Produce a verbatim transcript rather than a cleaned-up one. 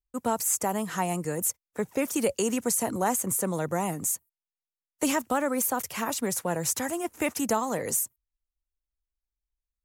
Scoop up stunning high-end goods for fifty to eighty percent less than similar brands. They have buttery soft cashmere sweaters starting at fifty dollars.